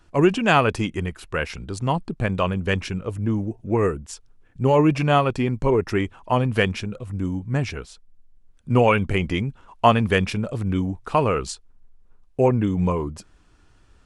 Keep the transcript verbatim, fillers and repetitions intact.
Originality in expression does not depend on invention of new words, nor originality in poetry on invention of new measures, nor in painting on invention of new colors or new modes.